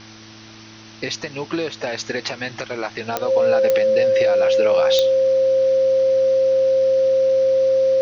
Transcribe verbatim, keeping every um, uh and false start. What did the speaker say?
Este núcleo está estrechamente relacionado con la dependencia a las drogas.